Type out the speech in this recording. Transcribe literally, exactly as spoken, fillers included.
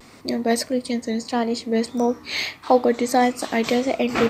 Best creature installation, best move, how good designs, ideas, and